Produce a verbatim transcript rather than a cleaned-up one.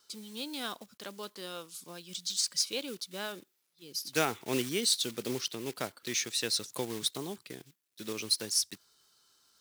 Тем не менее, опыт работы в юридической сфере у тебя есть. Да, он есть, потому что, ну как, ты еще все софтковые установки, ты должен стать специалистом.